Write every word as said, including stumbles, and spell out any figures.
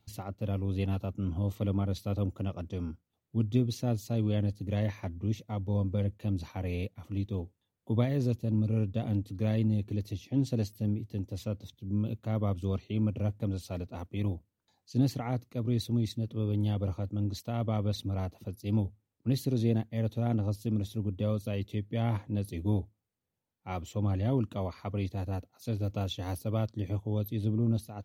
ሰዓት ተዳልዎ ዜናታትን ንሆፈለ ማረስታቶም ክነቐድም ውድብ ሳልሳይ ወያነ ትግራይ ሓዱሽ ኣቦ ወንበር ከም ዝሓረየ ኣፍሊጡ ጉባኤ ዘተን ምርርዳእን ትግራይ ንክልተ ሽሕን ሰለስተ ሚእትን ተሳተፍቲ ብምእካብ ኣብ ዝወርሒ መድረክ ከም ዘሳለጥ ኣቢሩ ስነ ስርዓት ቀብሪ ስሙይ ስነ ጥበበኛ በረኸት መንግስቲ ኣብ ኣስመራ ተፈጺሙ ሚኒስትር ዜና ኤርትራ ንኸሲ ሚኒስትር ጉዳይ ወጻኢ ኢትዮጵያ ነጺጉ ኣብ ሶማልያ ውልቃዊ ሓበሬታታት ዓሰርተታት ሽሕ ሰባት ሊሕኹ ወፂኡ ዝብሉ ነስዓት